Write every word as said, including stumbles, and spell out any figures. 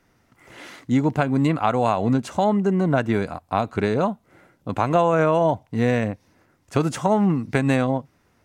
이구팔구 님, 아로하. 오늘 처음 듣는 라디오. 아, 아 그래요? 어, 반가워요. 예. 저도 처음 뵀네요.